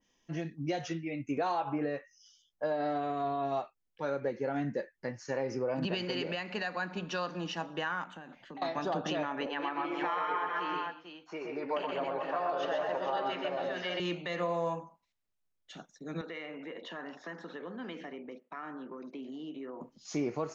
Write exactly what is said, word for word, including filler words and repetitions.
un viaggio indimenticabile. Uh, poi vabbè, chiaramente penserei sicuramente dipenderebbe anche, anche da quanti giorni ci abbiamo, cioè insomma eh, quanto cioè, prima certo, veniamo avanzati, sì, lì poi diciamo che però cioè, secondo te funzionerebbero, cioè secondo te, cioè nel senso secondo me sarebbe il panico, il delirio. Sì, forse